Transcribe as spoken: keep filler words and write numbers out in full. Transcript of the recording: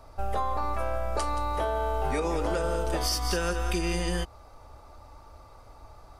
Your love is stuck in